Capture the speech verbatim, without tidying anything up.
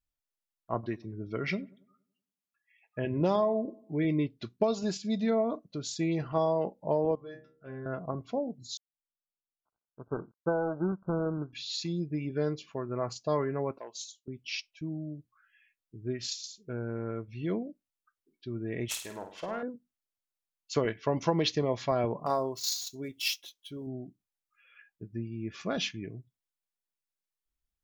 updating the version. And now we need to pause this video to see how all of it uh, unfolds. Okay, so we can see the events for the last hour. You know what? I'll switch to this uh, view, to the H T M L file. Sorry, from, from H T M L file, I'll switch to the Flash view.